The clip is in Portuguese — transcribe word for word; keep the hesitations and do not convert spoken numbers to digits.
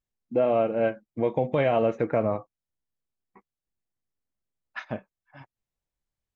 Da hora, é. Vou acompanhar lá seu canal.